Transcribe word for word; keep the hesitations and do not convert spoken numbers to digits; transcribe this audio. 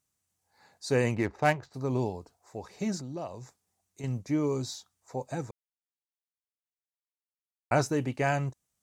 saying, "Give thanks to the Lord, for his love endures forever." As they began